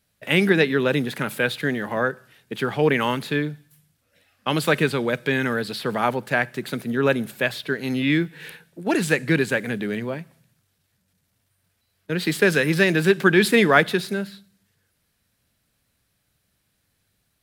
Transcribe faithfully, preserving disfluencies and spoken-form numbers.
Anger that you're letting just kind of fester in your heart, that you're holding on to, almost like as a weapon or as a survival tactic, something you're letting fester in you, what is that good is that going to do anyway? Notice he says that. He's saying, does it produce any righteousness?